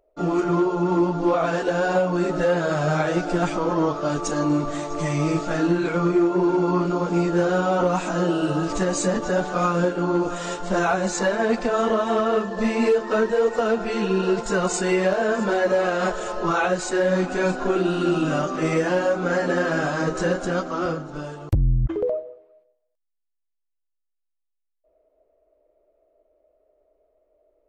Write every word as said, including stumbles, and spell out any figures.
قلوب على وداعك حرقة، كيف العيون إذا رحلت ستفعل؟ فعساك ربي قد قبلت صيامنا، وعساك كل قيامنا تتقبل.